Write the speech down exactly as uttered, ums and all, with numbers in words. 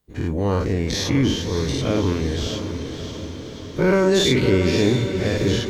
to want an excuse for his ugliness. But on this occasion, at his